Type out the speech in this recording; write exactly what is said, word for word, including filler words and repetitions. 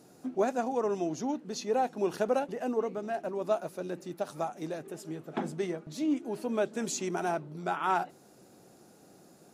وهذا هو الموجود باش يراكموا الخبرة، لأنه ربما الوظائف التي تخضع إلى تسمية الحزبية تجي ثم تمشي معناها مع